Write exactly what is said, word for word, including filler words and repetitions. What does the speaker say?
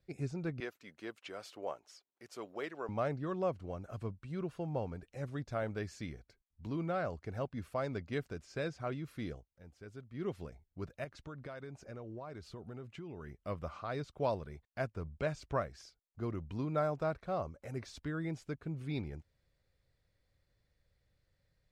isn't a gift you give just once. It's a way to remind your loved one of a beautiful moment every time they see it. Blue Nile can help you find the gift that says how you feel and says it beautifully, with expert guidance and a wide assortment of jewelry of the highest quality at the best price. Go to Blue Nile dot com and experience the convenience.